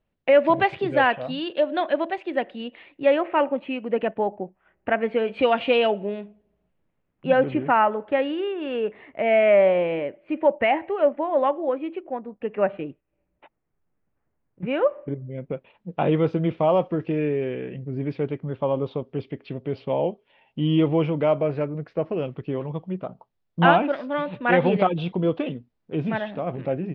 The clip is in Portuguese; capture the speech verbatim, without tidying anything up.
Eu vou Se você quiser pesquisar achar. aqui, eu não, eu vou pesquisar aqui e aí eu falo contigo daqui a pouco pra ver se eu, se eu achei algum. E aí eu te Beleza. falo que aí, é, se for perto, eu vou logo hoje e te conto o que que eu achei. Viu? Experimenta. Aí você me fala, porque inclusive você vai ter que me falar da sua perspectiva pessoal e eu vou julgar baseado no que você está falando, porque eu nunca comi taco. Ah, Mas pr- pronto, é, maravilha. vontade de comer eu tenho. Existe, Mara- tá? A vontade existe.